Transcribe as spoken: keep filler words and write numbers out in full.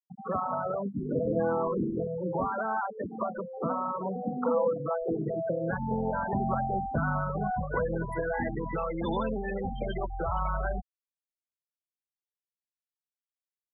problem. And now it's getting guala, I think fuck a problem. I was rocking Jason, I think I was rocking time. When you feel like this, no, you wouldn't even change your flaws.